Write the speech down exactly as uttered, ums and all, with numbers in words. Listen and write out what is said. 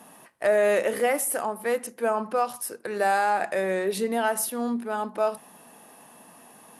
Euh, reste en fait, peu importe la euh, génération, peu importe